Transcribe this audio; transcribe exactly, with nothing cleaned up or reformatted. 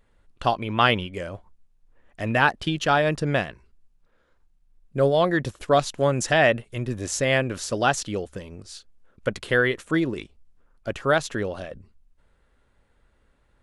taught me mine ego, and that teach I unto men, no longer to thrust one's head into the sand of celestial things, but to carry it freely, a terrestrial head.